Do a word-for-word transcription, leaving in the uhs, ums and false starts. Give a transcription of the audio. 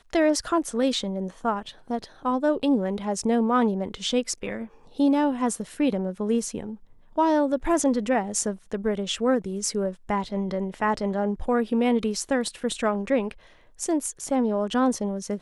There is consolation in the thought that, although England has no monument to Shakespeare, he now has the freedom of Elysium, while the present address of the British worthies who have battened and fattened on poor humanity's thirst for strong drink, since Samuel Johnson was a